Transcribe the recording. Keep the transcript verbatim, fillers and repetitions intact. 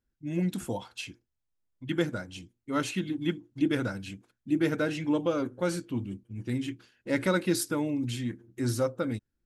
muito forte. Liberdade. Eu acho que li- li- liberdade. Liberdade engloba quase tudo, entende? É aquela questão de. Exatamente.